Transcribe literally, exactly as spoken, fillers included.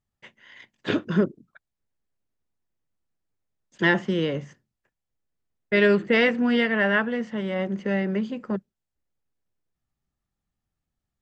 Así es. Pero ustedes muy agradables allá en Ciudad de México.